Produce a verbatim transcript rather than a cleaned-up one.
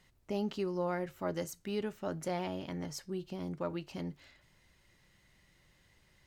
Thank you, Lord, for this beautiful day and this weekend where we can